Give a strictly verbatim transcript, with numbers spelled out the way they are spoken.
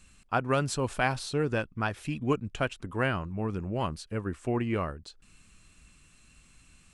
I'd run so fast, sir, that my feet wouldn't touch the ground more than once every forty yards.